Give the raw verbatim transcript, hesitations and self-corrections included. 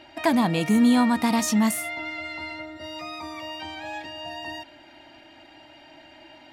豊かな恵みをもたらします。